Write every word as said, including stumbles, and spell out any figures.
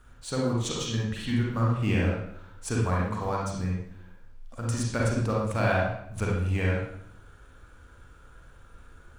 So would such an impudent man here, said my uncle Antony, and 'tis better done there than here.